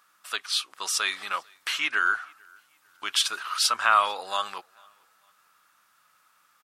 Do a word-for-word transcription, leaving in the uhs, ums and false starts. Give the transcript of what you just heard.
they'll say, you know, Peter, which somehow along the